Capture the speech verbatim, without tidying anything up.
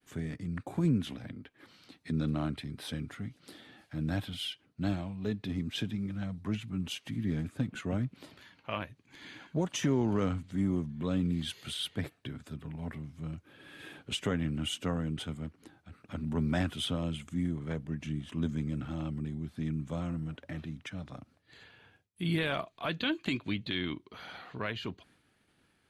fair in Queensland in the nineteenth century, and that has now led to him sitting in our Brisbane studio. Thanks, Ray. Hi. What's your uh, view of Blaney's perspective that a lot of uh, Australian historians have a, a, a romanticised view of Aborigines living in harmony with the environment and each other? Yeah, I don't think we do racial